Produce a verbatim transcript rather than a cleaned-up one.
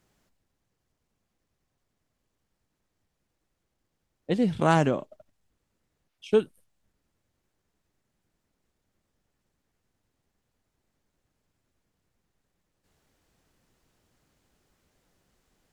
Él es raro. Yo,